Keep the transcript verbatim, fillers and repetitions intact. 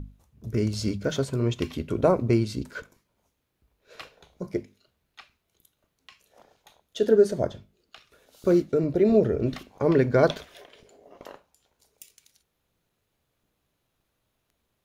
Basic, așa se numește kit-ul, da? Basic. Ok. Ce trebuie să facem? Păi, în primul rând, am legat